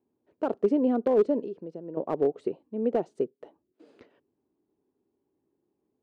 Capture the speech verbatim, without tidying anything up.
tarttisin ihan toisen ihmisen minun avuksi, niin mitäs sitten?